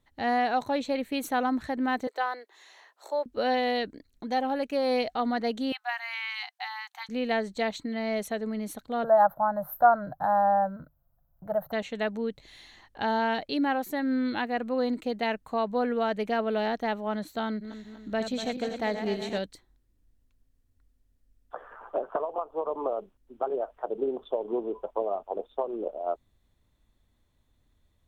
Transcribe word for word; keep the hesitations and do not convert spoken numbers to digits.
آقای شریفی سلام خدمتتان. خب در حالی که آمادگی برای تجلیل از جشن صدمین استقلال افغانستان گرفته شده بود، این مراسم اگر بگوین که در کابل و دیگر ولایات افغانستان به چه شکل تجلیل شد؟ سلام عرض دارم. بله، از صدمین سالروز استقلال افغانستان